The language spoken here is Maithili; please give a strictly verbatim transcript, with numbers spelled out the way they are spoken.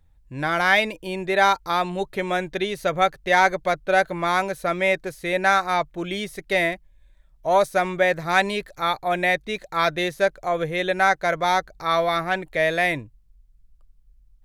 नारायण इन्दिरा आ मुख्यमन्त्रीसभक त्यागपत्रक माङ समेत सेना आ पुलिसकेँ असंवैधानिक आ अनैतिक आदेशक अवहेलना करबाक आह्वान कयलनि।